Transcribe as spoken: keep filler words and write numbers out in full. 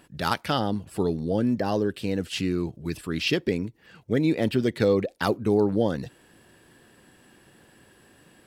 dot com for a one dollar can of chew with free shipping when you enter the code outdoor one.